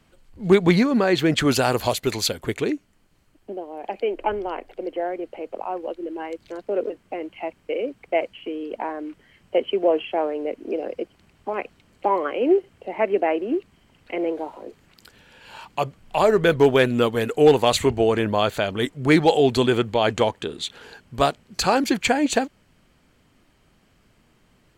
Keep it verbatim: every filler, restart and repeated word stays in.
Were you amazed when she was out of hospital so quickly? No, I think unlike the majority of people, I wasn't amazed, and I thought it was fantastic that she um, that she was showing that, you know, it's quite fine to have your baby and then go home. I, I remember when uh, when all of us were born in my family, we were all delivered by doctors, but times have changed, haven't